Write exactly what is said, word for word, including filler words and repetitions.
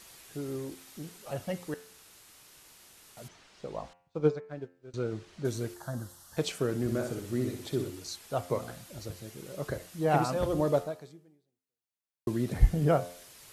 who I think so well. So there's a kind of there's a there's a kind of pitch for a new method of reading too in this book, as I take it. Okay. Yeah. Can you say a little bit more about that, because you've been using a reader? Yeah.